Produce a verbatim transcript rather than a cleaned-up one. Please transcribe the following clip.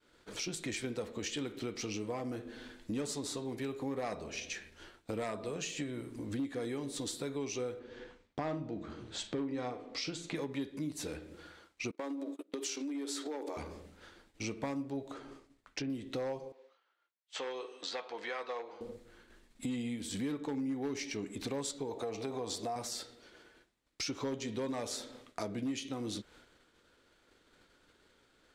Wszystkie święta w Kościele, które przeżywamy, niosą z sobą wielką radość. Radość wynikającą z tego, że Pan Bóg spełnia wszystkie obietnice, że Pan Bóg dotrzymuje słowa, że Pan Bóg czyni to, co zapowiadał i z wielką miłością i troską o każdego z nas przychodzi do nas, aby nieść nam